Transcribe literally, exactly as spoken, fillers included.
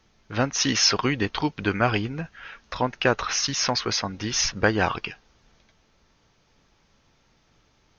vingt-six rue des Troupes de Marine, trente-quatre, six cent soixante-dix, Baillargues